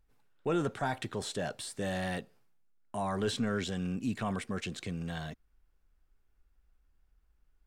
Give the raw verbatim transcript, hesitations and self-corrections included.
What are the practical steps that our listeners and e-commerce merchants can uh,